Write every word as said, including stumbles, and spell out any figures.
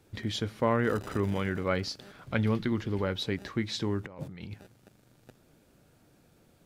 to Safari or Chrome on your device, and you want to go to the website tweakstore dot me.